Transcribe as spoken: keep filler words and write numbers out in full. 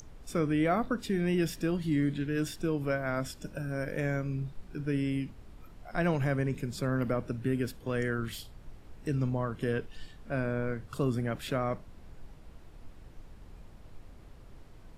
So the opportunity is still huge. It is still vast, uh, and the I don't have any concern about the biggest players in the market uh, closing up shop.